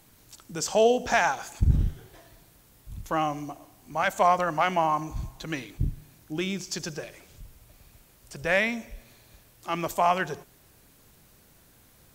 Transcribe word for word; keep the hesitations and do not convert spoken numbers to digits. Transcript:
This whole path from my father and my mom to me leads to today. Today, I'm the father to